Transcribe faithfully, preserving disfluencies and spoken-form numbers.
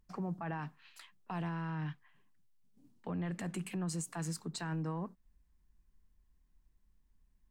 como para, para ponerte a ti que nos estás escuchando.